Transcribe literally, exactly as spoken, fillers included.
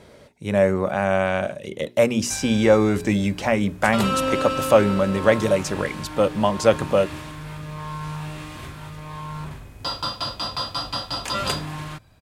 You know, uh, any C E O of the U K banks pick up the phone when the regulator rings, but Mark Zuckerberg...